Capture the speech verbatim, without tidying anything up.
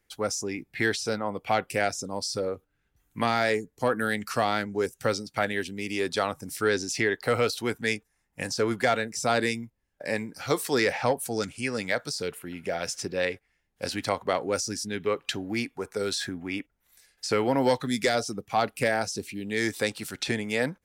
Wesley Pearson on the podcast, and also my partner in crime with Presence Pioneers and Media, Jonathan Frizz, is here to co-host with me. And so we've got an exciting and hopefully a helpful and healing episode for you guys today as we talk about Wesley's new book, To Weep with Those Who Weep. So I want to welcome you guys to the podcast. If you're new, thank you for tuning in.